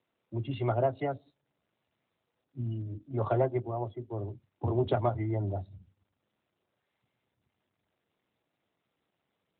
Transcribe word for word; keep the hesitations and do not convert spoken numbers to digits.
Muchísimas gracias y, y ojalá que podamos ir por, por muchas más viviendas.